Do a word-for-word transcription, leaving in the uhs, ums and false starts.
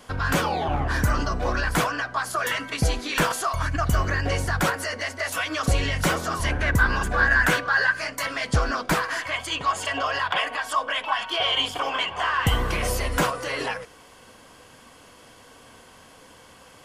Rondo por la zona, paso lento y sigiloso. Noto grandes avances de este sueño silencioso. Sé que vamos para arriba, la gente me echó nota. Que sigo siendo la verga sobre cualquier instrumental. Que se note la...